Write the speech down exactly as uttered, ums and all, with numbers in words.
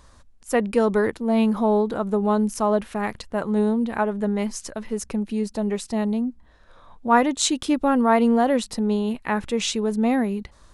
said Gilbert, laying hold of the one solid fact that loomed out of the mist of his confused understanding. "Why did she keep on writing letters to me after she was married?"